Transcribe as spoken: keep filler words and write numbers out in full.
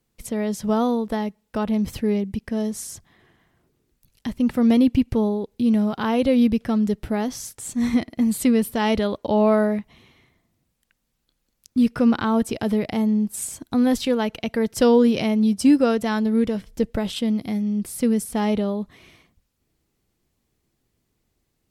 as well that got him through it, because I think for many people, you know, either you become depressed and suicidal, or you come out the other end, unless you're like Eckhart Tolle and you do go down the route of depression and suicidal.